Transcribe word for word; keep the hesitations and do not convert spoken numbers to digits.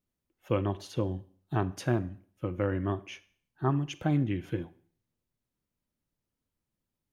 for not at all, and ten for very much. How much pain do you feel?